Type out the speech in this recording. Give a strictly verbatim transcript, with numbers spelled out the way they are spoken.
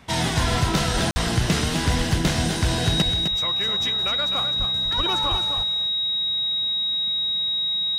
初球打ち流した。取りました。